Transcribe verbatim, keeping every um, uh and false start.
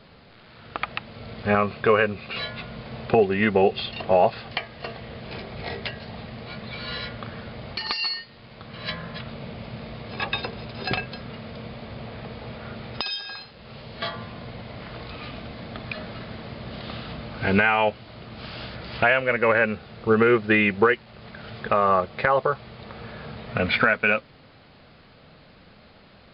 Now go ahead and pull the U-bolts off. And now I am going to go ahead and remove the brake uh, caliper and strap it up